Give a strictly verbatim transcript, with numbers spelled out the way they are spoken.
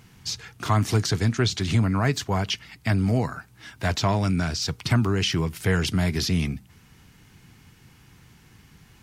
conflicts of interest at Human Rights Watch, and more. That's all in the September issue of Fairs magazine.